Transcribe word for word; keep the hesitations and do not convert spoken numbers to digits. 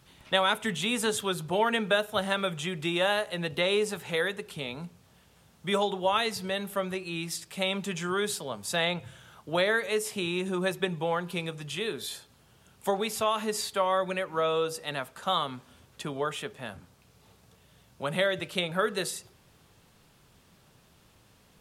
Now, after Jesus was born in Bethlehem of Judea in the days of Herod the king, behold, wise men from the east came to Jerusalem, saying, "Where is he who has been born King of the Jews? For we saw his star when it rose and have come to worship him." When Herod the king heard this,